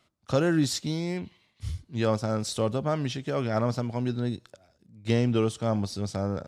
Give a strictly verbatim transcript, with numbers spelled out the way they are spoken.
کار ریسکی یا مثلا استارتاپ هم میشه که آگه الان مثلا میخوام یه دونه گیم درست کنم واسه مثلا